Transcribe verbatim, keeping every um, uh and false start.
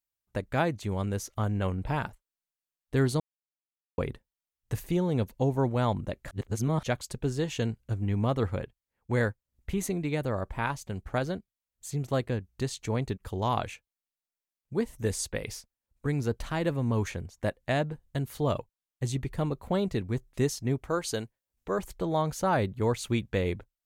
that guides you on this unknown path. There is only void, the feeling of overwhelm that comes from the juxtaposition of new motherhood, where piecing together our past and present seems like a disjointed collage. With this space brings a tide of emotions that ebb and flow as you become acquainted with this new person birthed alongside your sweet babe.